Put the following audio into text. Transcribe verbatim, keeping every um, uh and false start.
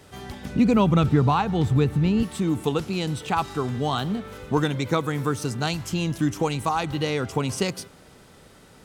You can open up your Bibles with me to Philippians chapter one. We're going to be covering verses nineteen through twenty-five today, or twenty-six.